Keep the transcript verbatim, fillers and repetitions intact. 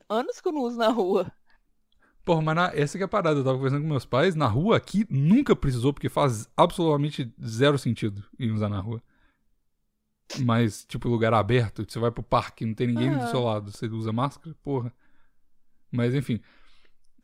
anos que eu não uso na rua. Porra, mas na, essa que é a parada. Eu tava conversando com meus pais. Na rua aqui nunca precisou, porque faz absolutamente zero sentido em usar na rua. Mas, tipo, lugar aberto, você vai pro parque, não tem ninguém ah. do seu lado, você usa máscara, porra. Mas, enfim.